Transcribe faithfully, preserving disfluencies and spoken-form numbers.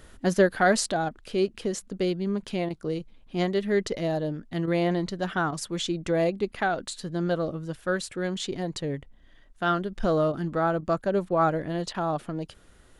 As their car stopped, Kate kissed the baby mechanically, handed her to Adam, and ran into the house, where she dragged a couch to the middle of the first room she entered, found a pillow, and brought a bucket of water and a towel from the kitchen.